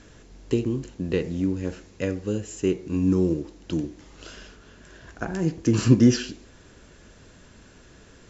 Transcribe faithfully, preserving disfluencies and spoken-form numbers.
thing that you have ever said no to I think this